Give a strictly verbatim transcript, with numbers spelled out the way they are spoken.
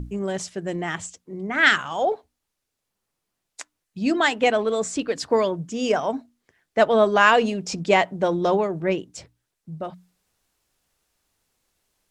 list for the nest now, you might get a little secret squirrel deal that will allow you to get the lower rate before